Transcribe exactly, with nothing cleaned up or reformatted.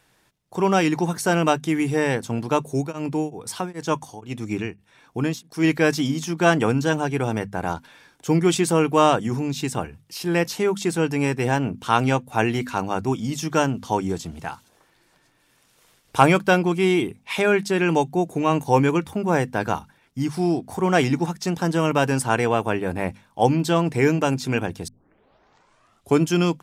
코로나십구 확산을 막기 위해 정부가 고강도 사회적 거리 두기를 오는 십구 일까지 이 주간 연장하기로 함에 따라 종교시설과 유흥시설, 실내 체육시설 등에 대한 방역 관리 강화도 이 주간 더 이어집니다. 방역당국이 해열제를 먹고 공항 검역을 통과했다가 이후 코로나십구 확진 판정을 받은 사례와 관련해 엄정 대응 방침을 밝혔습니다. 권준욱